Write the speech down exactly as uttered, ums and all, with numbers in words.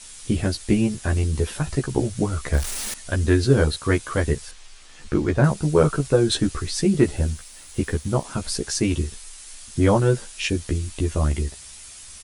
He has been an indefatigable worker and deserves great credit, but without the work of those who preceded him, he could not have succeeded. The honour should be divided.